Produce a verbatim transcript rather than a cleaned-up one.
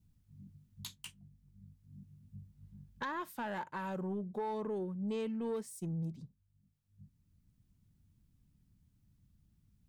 Afara arụgoro n'elu osimiri.